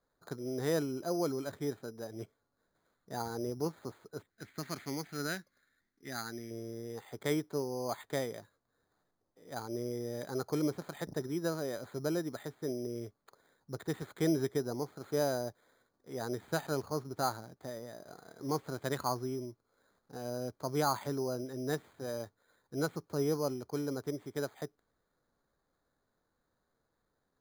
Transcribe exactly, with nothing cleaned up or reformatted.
أعتقد إن هي الأول والأخير صدّقني. يعني بُص الس الس السفر في مصر ده يعني حكايته حكاية. يعني أنا كل ما أسافر حتّة جديدة ي في بلدي باحس إنّي باكتشف كنز كده، مصر فيها يعني السحر الخاص بتاعها، ت مصر تاريخ عظيم، آآ طبيعة حلوة، ال الناس الناس الطيبة اللي كل ما تمشي كده في حتّة